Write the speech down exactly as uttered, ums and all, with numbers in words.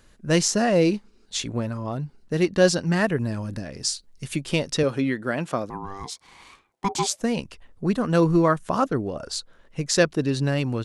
They say, she went on, that it doesn't matter nowadays if you can't tell who your grandfather was. But just think, we don't know who our father was, except that his name was